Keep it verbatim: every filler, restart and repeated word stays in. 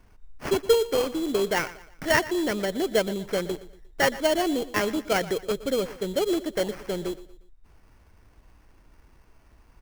చుట్టూ తేదీ లేదా ట్రాకింగ్ నంబర్ను గమనించండి. తద్వారా మీ ఐడి కార్డు ఎప్పుడు వస్తుందో మీకు తెలుస్తుంది.